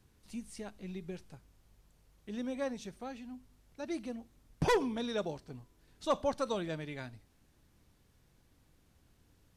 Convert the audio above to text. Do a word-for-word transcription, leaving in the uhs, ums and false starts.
giustizia e libertà. E gli americani ci facciano? La picchiano, pum, e li la portano. Sono portatori gli americani.